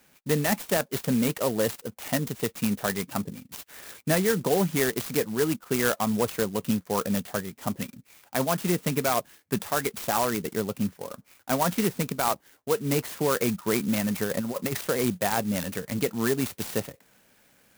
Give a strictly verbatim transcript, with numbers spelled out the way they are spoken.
The next step is to make a list of ten to fifteen target companies. Now, your goal here is to get really clear on what you're looking for in a target company. I want you to think about the target salary that you're looking for. I want you to think about what makes for a great manager and what makes for a bad manager, and get really specific.